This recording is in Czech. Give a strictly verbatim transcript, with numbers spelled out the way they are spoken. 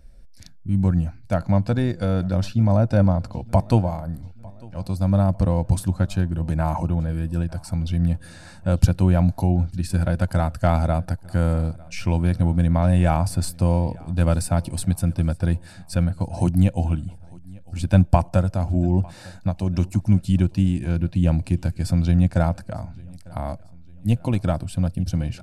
Výborně. Tak, mám tady uh, další malé témátko. Patování. Jo, to znamená pro posluchače, kdo by náhodou nevěděli, tak samozřejmě uh, před tou jamkou, když se hraje ta krátká hra, tak uh, člověk, nebo minimálně já, se sto devadesát osm centimetrů jsem jako hodně ohlí. Protože ten patr, ta hůl na to doťuknutí do té do té jamky, tak je samozřejmě krátká. A několikrát už jsem nad tím přemýšlel.